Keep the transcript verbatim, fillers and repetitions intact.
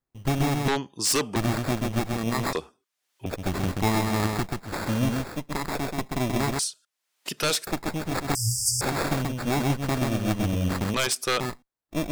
Bulundum забърката. Китайската найста